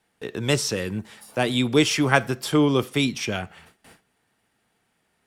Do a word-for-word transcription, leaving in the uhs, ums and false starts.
missing that you wish you had the tool or feature